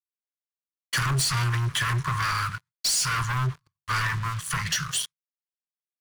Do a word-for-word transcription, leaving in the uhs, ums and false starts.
Cam signing can provide several valuable features.